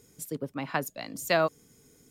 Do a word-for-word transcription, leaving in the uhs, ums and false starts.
sleep with my husband. So